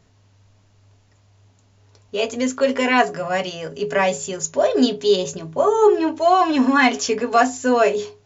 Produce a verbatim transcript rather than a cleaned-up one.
Я тебе сколько раз говорил и просил, спой мне песню. Помню, помню, мальчик и босой.